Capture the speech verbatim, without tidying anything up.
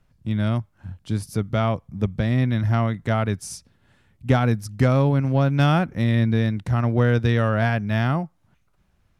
you know, just about the band and how it got its got its go and whatnot, and then kind of where they are at now.